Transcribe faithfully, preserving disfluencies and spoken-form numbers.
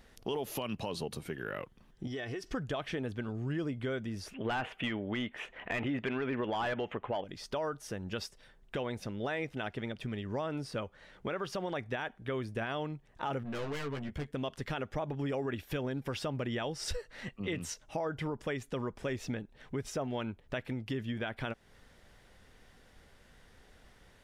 A little fun puzzle to figure out. Yeah, his production has been really good these last few weeks, and he's been really reliable for quality starts and just going some length, not giving up too many runs. So whenever someone like that goes down out of nowhere, when you pick them up to kind of probably already fill in for somebody else, mm-hmm. it's hard to replace the replacement with someone that can give you that kind of